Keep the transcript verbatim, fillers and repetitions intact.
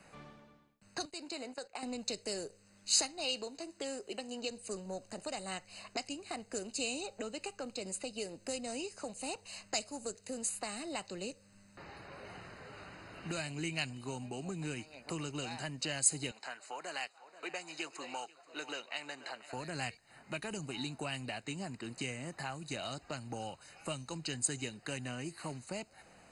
Thông tin trên lĩnh vực an ninh trật tự. Sáng nay bốn tháng tư, Ủy ban Nhân dân phường một, thành phố Đà Lạt đã tiến hành cưỡng chế đối với các công trình xây dựng cơi nới không phép tại khu vực thương xá La Tulip. Đoàn liên ngành gồm bốn mươi người thuộc lực lượng thanh tra xây dựng thành phố Đà Lạt, Ủy ban Nhân dân phường một, lực lượng an ninh thành phố Đà Lạt và các đơn vị liên quan đã tiến hành cưỡng chế tháo dỡ toàn bộ phần công trình xây dựng cơi nới không phép